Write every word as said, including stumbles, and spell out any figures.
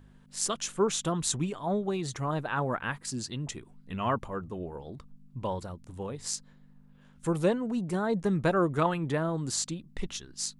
Such first stumps we always drive our axes into, in our part of the world, bawled out the voice. For then we guide them better going down the steep pitches,